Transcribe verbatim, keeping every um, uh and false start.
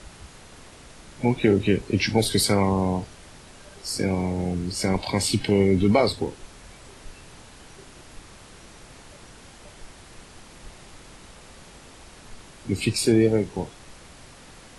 Ok, ok. Et tu penses que c'est un, c'est un, c'est un principe euh, de base, quoi. De fixer les règles, quoi.